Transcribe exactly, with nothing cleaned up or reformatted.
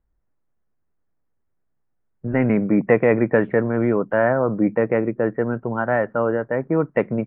नहीं नहीं, BTech agriculture में भी होता है, और बीटेक एग्रीकल्चर में तुम्हारा ऐसा हो जाता है कि वो टेक्निक